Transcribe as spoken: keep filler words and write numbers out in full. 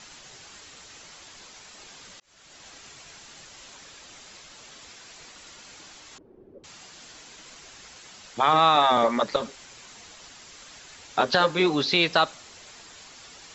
हाँ मतलब, अच्छा अभी उसी हिसाब